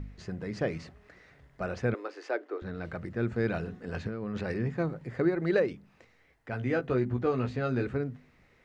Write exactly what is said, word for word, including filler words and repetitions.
sesenta y seis, para ser más exactos, en la capital federal, en la ciudad de Buenos Aires, es Javier Milei, candidato a diputado nacional del Frente